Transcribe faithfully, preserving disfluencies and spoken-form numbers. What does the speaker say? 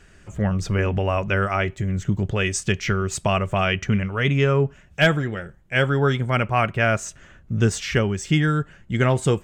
Platforms available out there: iTunes, Google Play, Stitcher, Spotify, TuneIn Radio, everywhere. Everywhere you can find a podcast, this show is here. You can also